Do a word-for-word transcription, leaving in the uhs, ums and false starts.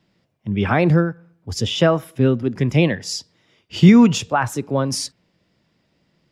And behind her was a shelf filled with containers, huge plastic ones